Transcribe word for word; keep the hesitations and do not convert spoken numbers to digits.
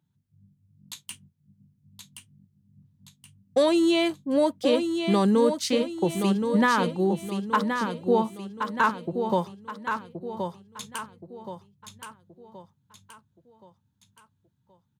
Onye nwoke nọ n'oche kọfị na-agụ akwụkwọ akụkọ.